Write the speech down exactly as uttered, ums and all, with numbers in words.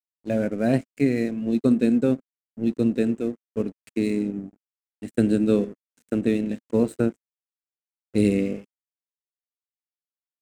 La verdad es que muy contento, muy contento porque están yendo bastante bien las cosas. Eh,